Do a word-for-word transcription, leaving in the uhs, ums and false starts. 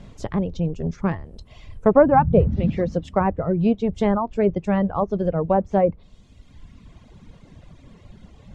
to any change in trend. For further updates, make sure to subscribe to our YouTube channel, Trade the Trend. Also visit our website,